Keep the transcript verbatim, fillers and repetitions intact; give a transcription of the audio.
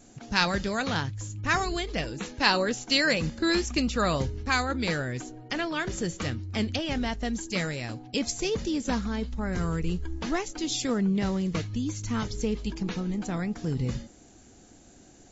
power door locks, power windows, power steering, cruise control, power mirrors, an alarm system, an A M F M stereo. If safety is a high priority, rest assured knowing that these top safety components are included: